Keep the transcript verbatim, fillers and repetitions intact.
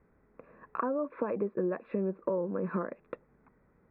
I will fight this election with all my heart.